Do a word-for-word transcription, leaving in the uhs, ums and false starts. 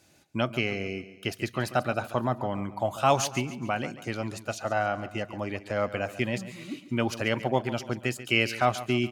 ¿no? Que, que estéis con esta plataforma con, con Hausti, ¿vale? Que es donde estás ahora metida como directora de operaciones. Y me gustaría un poco que nos cuentes qué es Hausti,